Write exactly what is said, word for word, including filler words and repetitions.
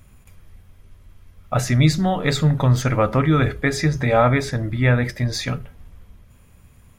Asimismo es un conservatorio de especies de aves en vía de extinción.